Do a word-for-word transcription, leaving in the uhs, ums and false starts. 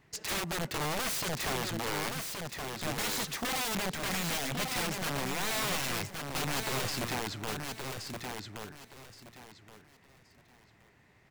Tell them to listen to his word. In verses twenty-eight and twenty-nine, he tells them why they need to listen to his word.